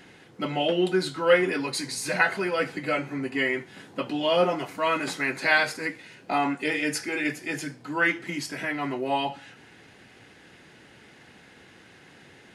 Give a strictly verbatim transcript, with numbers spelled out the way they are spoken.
The mold is great. It looks exactly like the gun from the game. The blood on the front is fantastic. Um, it, it's good. It's, it's a great piece to hang on the wall.